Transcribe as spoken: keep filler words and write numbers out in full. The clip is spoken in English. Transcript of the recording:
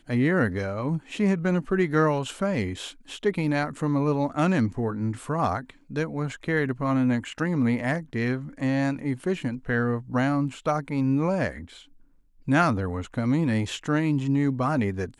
A year ago, she had been a pretty girl's face, sticking out from a little unimportant frock that was carried upon an extremely active and efficient pair of brown stockinged legs. Now there was coming a strange new body that